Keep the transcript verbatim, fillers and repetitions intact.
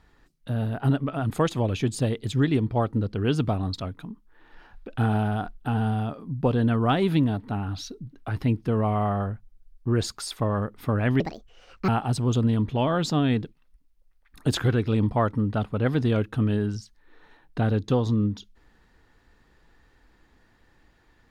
Uh, and, and first of all, I should say it's really important that there is a balanced outcome. Uh, uh, but in arriving at that, I think there are risks for, for everybody. Uh, I suppose on the employer side, it's critically important that whatever the outcome is, that it doesn't